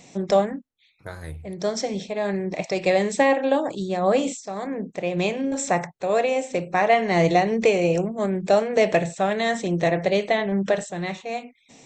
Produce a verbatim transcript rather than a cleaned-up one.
un montón. Ay, Entonces dijeron, esto hay que vencerlo, y hoy son tremendos actores, se paran adelante de un montón de personas, interpretan un personaje